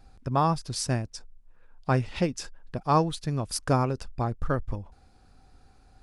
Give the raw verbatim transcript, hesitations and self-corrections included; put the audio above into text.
The master said, "I hate the ousting of scarlet by purple."